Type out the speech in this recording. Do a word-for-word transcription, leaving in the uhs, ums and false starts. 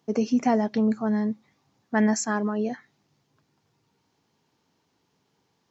بدهی تلقی میکنن و نه سرمایه.